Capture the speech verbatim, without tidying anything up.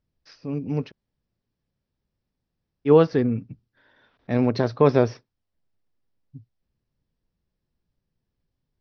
Muchos motivos en, en muchas cosas.